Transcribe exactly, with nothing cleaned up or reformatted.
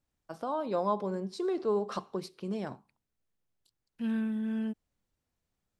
가서 영화 보는 취미도 갖고 싶긴 해요. 음,